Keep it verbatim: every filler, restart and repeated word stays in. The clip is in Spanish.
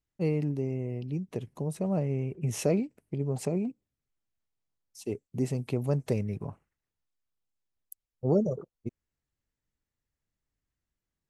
El del Inter, ¿cómo se llama? Eh, Inzaghi, Filippo Inzaghi. Sí, dicen que es buen técnico. Bueno,